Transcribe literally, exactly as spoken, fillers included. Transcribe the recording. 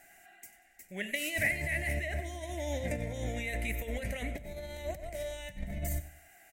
واللي يبعد على حبابو يا كيفوت رمضان